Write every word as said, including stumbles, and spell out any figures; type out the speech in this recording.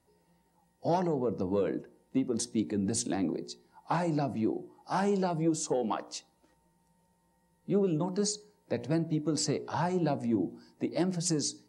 All over the world, people speak in this language. I love you. I love you so much. You will notice that when people say, I love you, the emphasis